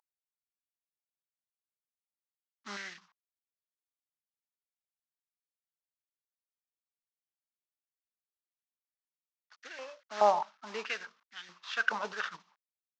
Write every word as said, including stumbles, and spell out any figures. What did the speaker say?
آه، ليه كده؟ يعني شكله مواد رخمة.